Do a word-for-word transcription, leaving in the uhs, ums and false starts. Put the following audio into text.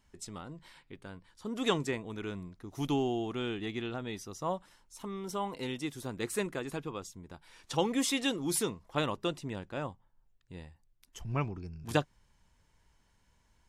했지만 일단 선두 경쟁 오늘은 그 구도를 얘기를 함에 있어서 삼성, 엘지, 두산, 넥센까지 살펴봤습니다. 정규 시즌 우승 과연 어떤 팀이 할까요? 예, 정말 모르겠는데. 무작